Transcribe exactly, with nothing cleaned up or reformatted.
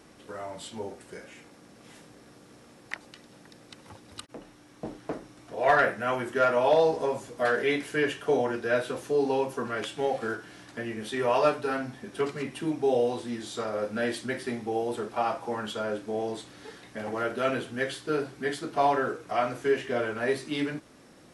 brown smoked fish. Alright, now we've got all of our eight fish coated. That's a full load for my smoker. And you can see all I've done, it took me two bowls, these uh, nice mixing bowls or popcorn sized bowls. And what I've done is mix the, mix the powder on the fish, got a nice even